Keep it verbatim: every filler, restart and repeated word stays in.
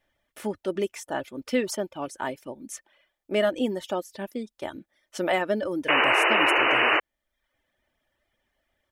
Fotoblixtar från tusentals iPhones, medan innerstadstrafiken, som även under de bästa omständigheter